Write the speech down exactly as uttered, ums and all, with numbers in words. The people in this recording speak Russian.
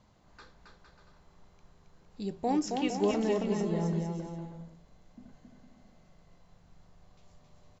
Японские горные обезьяны.